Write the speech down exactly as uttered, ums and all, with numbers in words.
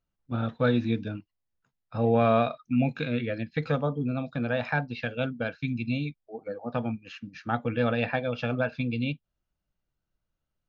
ما كويس جدا. هو ممكن يعني الفكره برضو ان انا ممكن الاقي حد شغال ب ألفين جنيه و- يعني هو طبعا مش مش معاه كليه ولا اي حاجه، وشغال ب ألفين جنيه